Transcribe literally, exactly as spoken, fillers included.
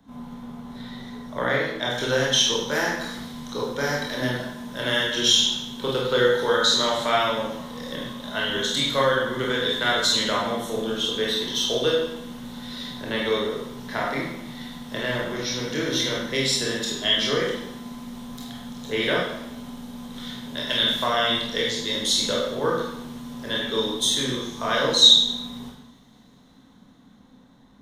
Alright, after that, just go back, go back, and then, and then just put the player core X M L file in, on your S D card, root of it. If not, it's in your download folder, so basically just hold it, and then go to copy. And then what you're going to do is you're going to paste it into Android, data, and then find x b m c dot org, and then go to Files,